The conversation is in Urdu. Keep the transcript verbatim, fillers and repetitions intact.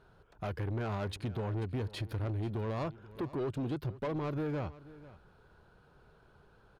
اگر میں آج کی دوڑ میں بھی اچھی طرح نہیں دوڑا تو کوچ مجھے تھپڑ مار دے گا۔